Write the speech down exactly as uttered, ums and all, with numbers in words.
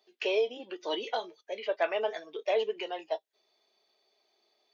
الكاري بطريقه مختلفه تماما، انا ما دقتهاش بالجمال ده.